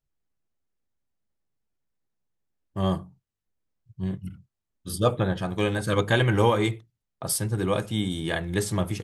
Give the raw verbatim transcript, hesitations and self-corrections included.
اه. مم. بالظبط، ما كانش عند كل الناس. انا بتكلم اللي هو ايه، اصل انت دلوقتي يعني لسه ما فيش